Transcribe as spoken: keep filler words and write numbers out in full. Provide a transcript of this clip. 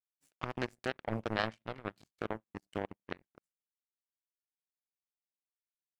are listed on the National Register of Historic Places.